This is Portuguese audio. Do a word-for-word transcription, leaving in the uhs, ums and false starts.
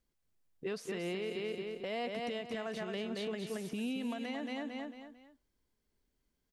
Eu sei, é que tem aquelas lentes lá em cima, né?